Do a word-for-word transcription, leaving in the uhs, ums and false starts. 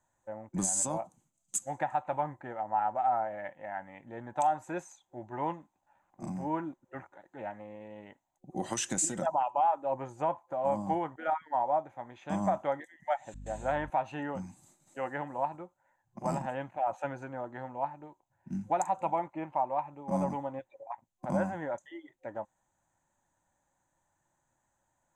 ممكن يعني اللي هو بالظبط. ممكن حتى بنك يبقى مع بقى، يعني لان طبعا سيس وبرون اه وبول دول يعني وحوش تقيلة كاسرة. مع بعض. اه بالظبط، اه اه قوة كبيرة قوي مع بعض، فمش هينفع اه تواجههم واحد. يعني لا هينفع شيء مم. يواجههم لوحده، اه ولا هينفع سامي زين يواجههم لوحده، مم. ولا حتى بانك ينفع لوحده، ولا اه رومان ينفع لوحده. اه فلازم يبقى فيه تجمع.